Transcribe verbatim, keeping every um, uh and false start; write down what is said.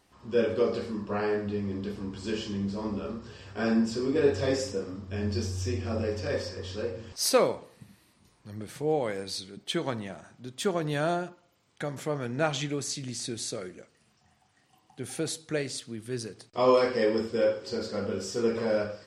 that have got different branding and different positionings on them. And so we're going to taste them and just see how they taste, actually. So, number four is the Turonian. The Turonian come from an argilo-siliceous soil. The first place we visit. Oh, okay, with the, so it's got a bit of silica.